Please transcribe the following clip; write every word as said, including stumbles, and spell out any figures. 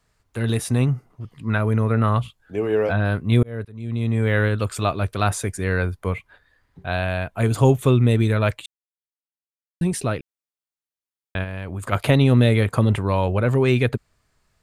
they're listening. Now we know they're not. New era. Uh, new era. The new, new, new era looks a lot like the last six eras, but uh, I was hopeful maybe they're like, I think slightly. Uh, we've got Kenny Omega coming to Raw. Whatever way you get the